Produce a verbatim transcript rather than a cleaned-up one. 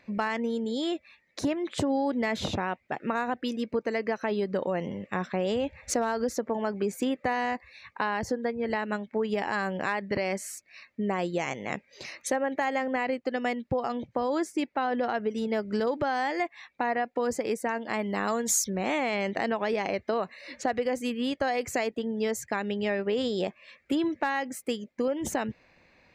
Bani ni Kim Chu na shop. Makakapili po talaga kayo doon. Okay? Sa mga gusto pong magbisita, uh, sundan nyo lamang po ang address na yan. Samantalang narito naman po ang post si Paolo Avellino Global para po sa isang announcement. Ano kaya ito? Sabi kasi dito, exciting news coming your way. Team Pag, stay tuned sa